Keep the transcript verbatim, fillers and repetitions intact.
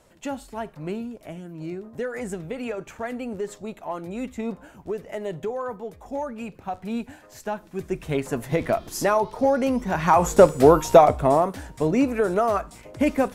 just like me and you. There is a video trending this week on YouTube with an adorable corgi puppy stuck with the case of hiccups. Now, according to how stuff works dot com, believe it or not, hiccups